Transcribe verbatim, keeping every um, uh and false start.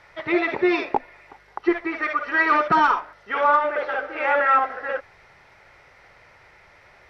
चिट्ठी लिख दी, चिट्ठी से कुछ नहीं होता, युवाओं में शक्ति है। मैं आपसे